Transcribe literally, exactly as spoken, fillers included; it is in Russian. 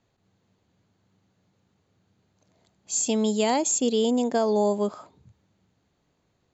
семья сиреноголовых